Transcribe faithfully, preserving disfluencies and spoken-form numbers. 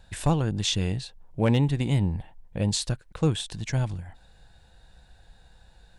He followed the chaise, went into the inn, and stuck close to the traveller.